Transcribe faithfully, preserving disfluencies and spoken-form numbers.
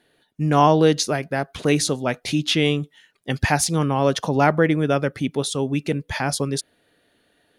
knowledge, like that place of like teaching and passing on knowledge, collaborating with other people so we can pass on this